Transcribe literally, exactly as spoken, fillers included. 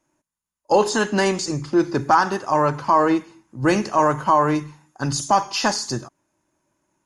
Alternate names include the banded aracari, ringed aracari, and spot-chested.